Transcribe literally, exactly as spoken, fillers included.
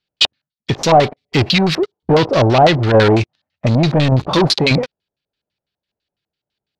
It's like if you've built a library and you've been posting